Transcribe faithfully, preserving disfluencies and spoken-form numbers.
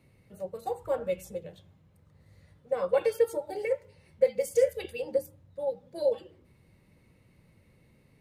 the focus of convex mirror. Now, what is the focal length? The distance between this pole